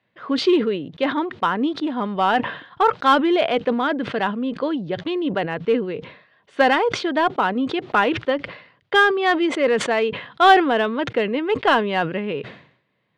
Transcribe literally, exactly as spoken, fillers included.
خوشی ہوئی کہ ہم پانی کی ہموار اور قابل اعتماد فراہمی کو یقینی بناتے ہوئے سرایت شدہ پانی کے پائپ تک کامیابی سے رسائی اور مرمت کرنے میں کامیاب رہے۔